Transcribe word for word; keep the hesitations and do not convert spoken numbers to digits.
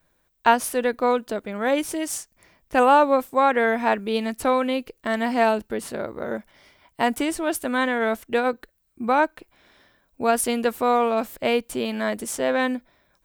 As to the gold-topping races, the love of water had been a tonic and a health preserver, and this was the manner of Doug Buck was in the fall of eighteen ninety-seven